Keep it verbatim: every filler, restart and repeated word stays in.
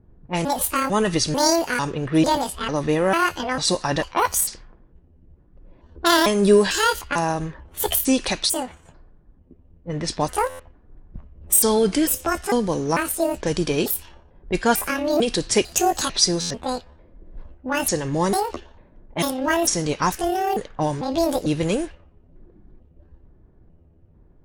And one of his main um, ingredients is aloe vera and also other herbs. And you have um, sixty capsules in this bottle. So this bottle will last you thirty days because um, you need to take two capsules a day. Once in the morning and once in the afternoon or maybe in the evening.